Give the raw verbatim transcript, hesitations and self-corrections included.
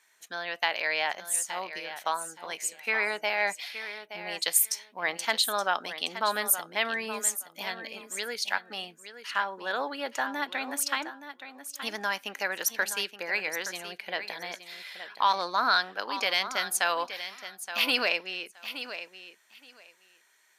familiar with that area. It's so beautiful on Lake Superior there. And we just were intentional about making moments and memories. And it really struck me how little we had done that during this time. Even though I think there were just perceived barriers, you know, we could have done it all along, but we didn't. And so anyway, we anyway we anyway we